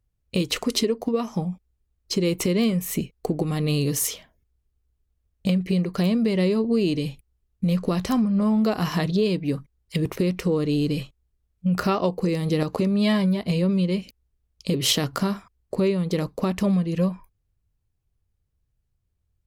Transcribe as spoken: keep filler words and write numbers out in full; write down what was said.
Ekiku kirikubaho kireetera ensi kuguma neeyosya. Empinduka y'embeera y'obwire neekwata munonga ahari ebyo ebitwetoroire, nka okweyongyera kw'emyanya eyomire, ebishaka kweyongyera kukwata omuriro.